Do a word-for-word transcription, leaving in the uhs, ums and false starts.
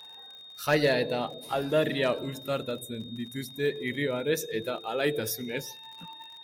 Jaia eta aldarria uztartzen dituzte irribarrez eta alaitasunez.